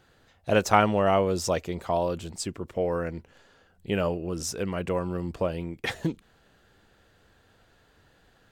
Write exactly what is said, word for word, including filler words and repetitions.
at a time where I was like in college and super poor and, you know, was in my dorm room playing